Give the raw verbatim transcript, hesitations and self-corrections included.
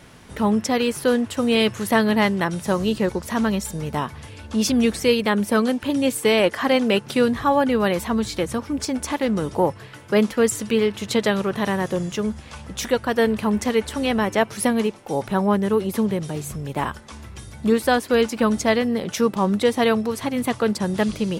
경찰이 쏜 총에 부상을 한 남성이 결국 사망했습니다. 이십육 세의 남성은 펜리스의 카렌 맥키온 하원 의원의 사무실에서 훔친 차를 몰고 웬트월스빌 주차장으로 달아나던 중 추격하던 경찰의 총에 맞아 부상을 입고 병원으로 이송된 바 있습니다. 뉴사우스웨일즈 경찰은 주 범죄사령부 살인사건 전담팀이